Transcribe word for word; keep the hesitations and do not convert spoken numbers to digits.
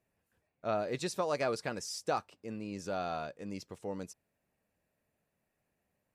Uh, it just felt like I was kind of stuck in these uh, in these performances.